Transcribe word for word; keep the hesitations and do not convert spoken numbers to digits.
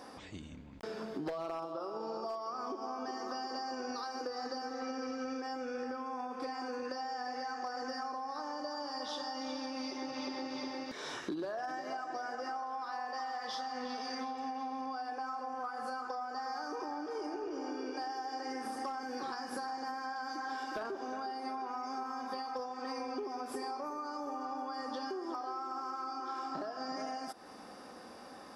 ضرب الله مثلا عبدا مملوكا لا يقدر على شيء لا يقدر على شيء ومن رزقناه منا رزقا حسنا فهو ينفق منه سرا وجهرا